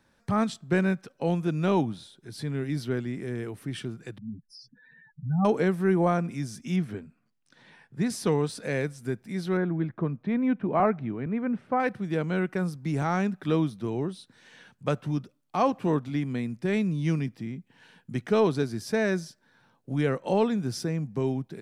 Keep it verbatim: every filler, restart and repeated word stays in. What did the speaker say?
punched Bennett on the nose, a senior Israeli uh, official admits. Now everyone is even. This source adds that Israel will continue to argue and even fight with the Americans behind closed doors, but would outwardly maintain unity because, as he says, we are all in the same boat